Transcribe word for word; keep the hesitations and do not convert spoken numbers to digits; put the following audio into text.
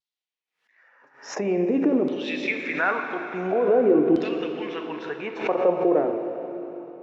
S'hi indica la posició final obtinguda i el total de punts aconseguits per temporada.